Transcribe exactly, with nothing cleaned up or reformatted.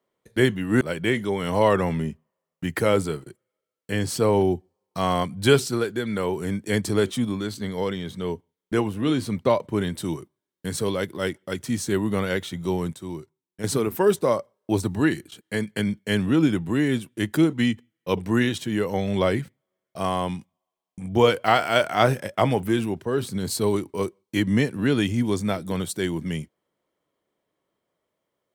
they be real, like they going hard on me because of it. And so um, just to let them know and, and to let you, the listening audience, know, there was really some thought put into it. And so like like like T said, we're going to actually go into it. And so the first thought was the bridge. And and and really the bridge, it could be a bridge to your own life. Um, but I, I, I, I'm a visual person, and so it, uh, it meant really he was not going to stay with me.